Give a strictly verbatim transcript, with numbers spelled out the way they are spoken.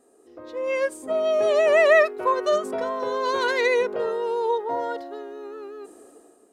She seeked for the sky blue water.